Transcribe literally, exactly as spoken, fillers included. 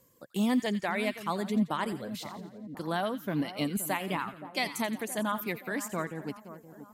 And Undaria Collagen Body Lotion. Glow from the inside out. Get ten percent off your first order with